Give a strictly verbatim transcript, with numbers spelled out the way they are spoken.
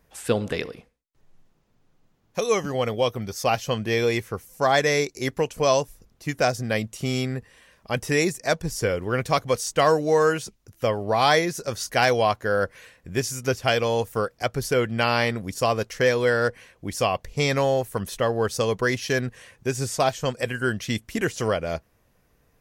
Film Daily. Hello, everyone, and welcome to Slash Film Daily for Friday, April twelfth, twenty nineteen. On today's episode, we're going to talk about Star Wars: The Rise of Skywalker. This is the title for episode nine. We saw the trailer. We saw a panel from Star Wars Celebration. This is Slash Film Editor-in-Chief Peter Sciretta.